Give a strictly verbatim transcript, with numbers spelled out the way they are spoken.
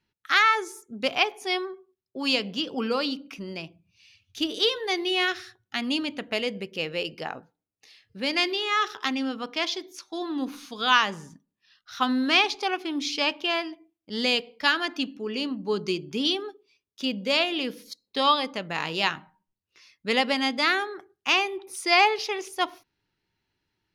אז בעצם הוא, יגיע, הוא לא יקנה. כי אם נניח אני מטפלת בכאבי גב, ונניח אני מבקשת סכום מופרז, חמשת אלפים שקל לכמה טיפולים בודדים, כדי לפתור את הבעיה. ולבן אדם אין צל של ספק